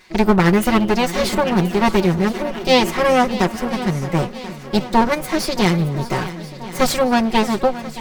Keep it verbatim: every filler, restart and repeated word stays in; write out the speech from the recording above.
그리고 많은 사람들이 사실혼 관계가 되려면 함께 살아야 한다고 생각하는데 이 또한 사실이 아닙니다. 사실혼 관계에서도